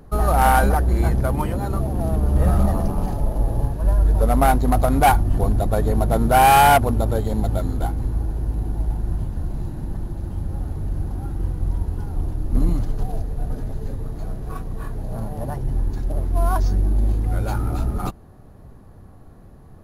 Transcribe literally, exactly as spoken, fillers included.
Ah, laki, kita mo yung ano. Ito naman si Matanda. Punta tayo kay Matanda, punta tayo kay Matanda. Hmm. Wala.